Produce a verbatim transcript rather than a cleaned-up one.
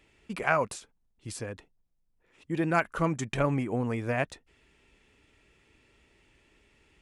"Speak out," he said. "You did not come to tell me only that.